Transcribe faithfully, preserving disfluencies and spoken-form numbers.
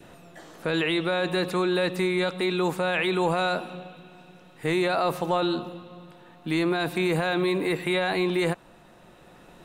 فالعبادة التي يقل فاعلها هي أفضل لما فيها من إحياء لها